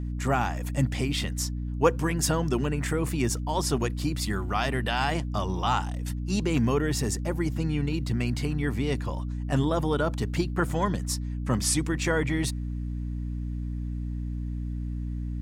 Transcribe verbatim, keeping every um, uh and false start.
drive, and patience. What brings home the winning trophy is also what keeps your ride or die alive. eBay Motors has everything you need to maintain your vehicle and level it up to peak performance, from superchargers